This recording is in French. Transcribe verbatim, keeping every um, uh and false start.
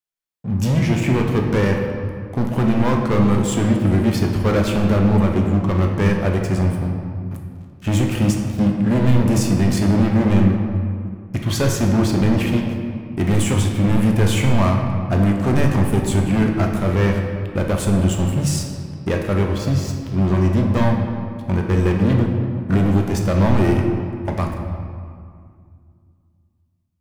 Dis, je suis votre Père. Comprenez-moi comme celui qui veut vivre cette relation d'amour avec vous comme un père avec ses enfants. Jésus-Christ qui lui-même décide, il s'est donné lui-même. Et tout ça c'est beau, c'est magnifique. Et bien sûr c'est une invitation à, à mieux connaître en fait ce Dieu à travers la personne de son Fils et à travers aussi ce qui nous en est dit dans ce qu'on appelle la Bible, le Nouveau Testament et en particulier